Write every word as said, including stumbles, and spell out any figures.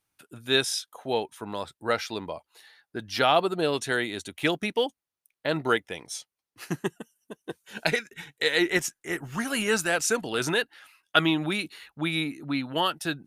this quote from Rush Limbaugh. The job of the military is to kill people and break things. I, it's it really is that simple, isn't it? I mean, we we we want to